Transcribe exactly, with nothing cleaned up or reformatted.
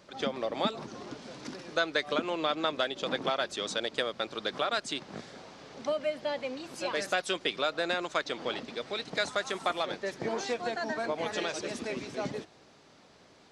Ce om normal, dăm decla- nu n-am dat nicio declarație, o să ne cheme pentru declarații. Vă veți da demisia? Păi stați un pic, la D N A nu facem politică, politica se face în Parlament. Vă mulțumesc.